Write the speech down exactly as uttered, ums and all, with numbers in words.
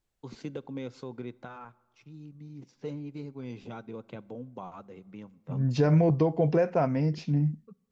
O Cida começou a gritar, time sem vergonha, já deu aqui a bombada, arrebentando Já tudo. mudou completamente, né?